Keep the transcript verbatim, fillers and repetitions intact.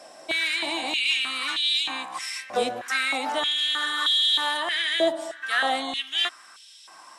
Gitti de gelme.